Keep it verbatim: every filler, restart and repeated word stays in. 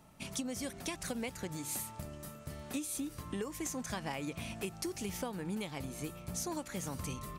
qui mesure quatre mètres dix. Ici, l'eau fait son travail et toutes les formes minéralisées sont représentées.